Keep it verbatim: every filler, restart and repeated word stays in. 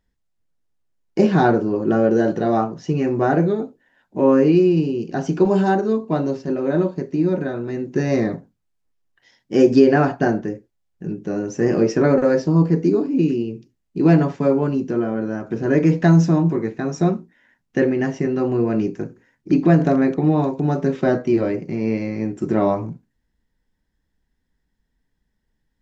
Es arduo, la verdad, el trabajo. Sin embargo, hoy, así como es arduo, cuando se logra el objetivo, realmente eh, llena bastante. Entonces, hoy se logró esos objetivos y, y bueno, fue bonito, la verdad. A pesar de que es cansón, porque es cansón, termina siendo muy bonito. Y cuéntame, ¿cómo, cómo te fue a ti hoy eh, en tu trabajo?